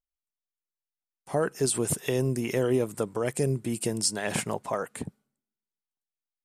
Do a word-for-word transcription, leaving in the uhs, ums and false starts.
Part is within the area of the Brecon Beacons National Park.